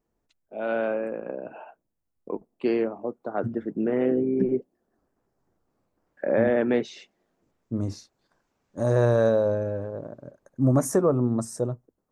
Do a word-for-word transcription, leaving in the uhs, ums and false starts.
آه... اوكي، هحط حد في دماغي. آه ماشي. ماشي. آه ممثل ولا ممثلة؟